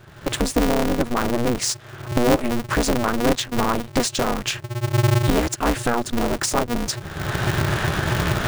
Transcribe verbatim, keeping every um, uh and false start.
which was the morning of my release, or in prison language, my discharge. Yet I felt no excitement.